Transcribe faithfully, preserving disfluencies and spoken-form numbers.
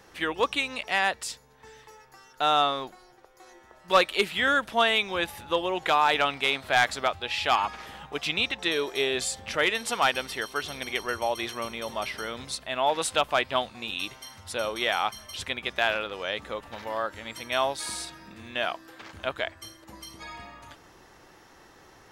if you're looking at, uh, like if you're playing with the little guide on GameFAQs about the shop, what you need to do is trade in some items here. First, I'm going to get rid of all these Roneal mushrooms and all the stuff I don't need. So, yeah, just going to get that out of the way. Kokomo bark. Anything else? No. Okay.